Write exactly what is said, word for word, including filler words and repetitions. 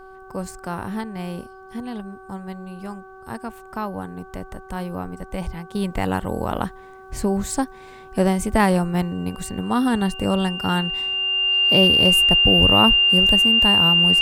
koska hän ei, hänellä on mennyt jon, aika kauan nyt, että tajuaa, mitä tehdään kiinteällä ruualla suussa, joten sitä ei ole mennyt niin kuin sinne mahaan asti ollenkaan, ei edes sitä puuroa iltaisin tai aamuisin